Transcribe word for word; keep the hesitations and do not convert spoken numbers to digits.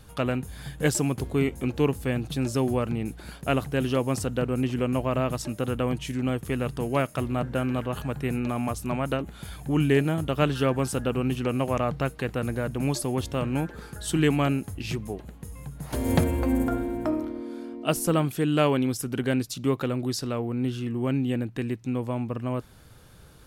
قلن اسمتكوي انتورفين تنزورنين الاختيال جوابان سدادو نجلو نغرا غسنتر داون تشيدونا فيلر تو واي قلنا دان الرحمتين ناماس نمدال ولينا دغال جوابان سدادو نجلو نغرا تاكتا نغا دموسا وشتانو سليمان جيبو السلام في الله وني مستدرغان استديو كلامغوي سلا ونجي لون ينتلت نوفمبر نوات